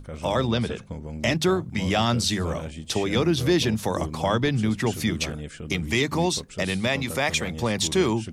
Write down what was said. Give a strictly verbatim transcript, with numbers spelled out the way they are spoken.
are limited. Enter Beyond Zero, Toyota's vision for a carbon-neutral future, in vehicles and in manufacturing plants too,